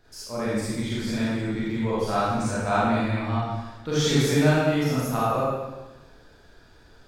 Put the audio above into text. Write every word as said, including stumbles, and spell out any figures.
और एनसीपी शिवसेना की युति थी, वो अब साथ में सरकार में है वहाँ। तो शिवसेना के संस्थापक